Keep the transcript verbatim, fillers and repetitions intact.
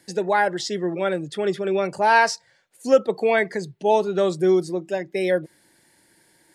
is the wide receiver one in the twenty twenty-one class. Flip a coin because both of those dudes look like they are